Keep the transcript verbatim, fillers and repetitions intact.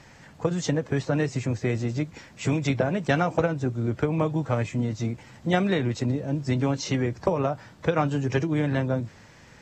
거주치네 표스탄에서 슝세지 슝지다네 자나 호란族병마구 강슈니지 냠레루치니 안진종 치백 토라 페란주주 저주 우연량강